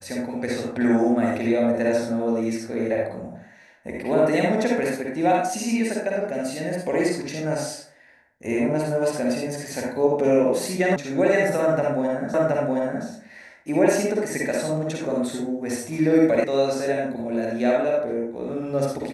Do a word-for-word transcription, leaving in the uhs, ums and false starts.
con Peso Pluma y que le iba a meter a su nuevo disco y era como de que bueno, tenía mucha perspectiva. Sí siguió sacando canciones, por ahí escuché unas, eh, unas nuevas canciones que sacó, pero sí ya no, igual ya no estaban tan buenas, estaban tan buenas. Igual siento que se casó mucho con su estilo y para todos eran como la Diabla, pero con unos poquitos